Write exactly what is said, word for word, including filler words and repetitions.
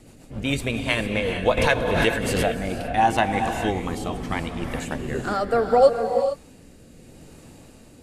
These being handmade, what type of a difference does that make as I make a fool of myself trying to eat this right here? Uh, the roll.